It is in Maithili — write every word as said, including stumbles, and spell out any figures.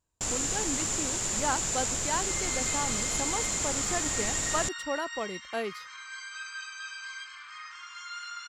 हुनकर मृत्यु या पदत्याग के दशामे समस्त परिषदकेँ पद छोड़य पड़ैत अछि।